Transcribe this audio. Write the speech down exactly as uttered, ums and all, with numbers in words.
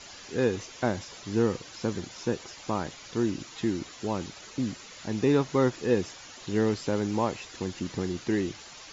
is S zero seven six five three two one E and date of birth is zero seven March twenty twenty-three.